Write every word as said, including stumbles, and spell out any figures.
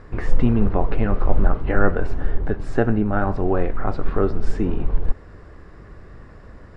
A steaming volcano called Mount Erebus that's seventy miles away across a frozen sea.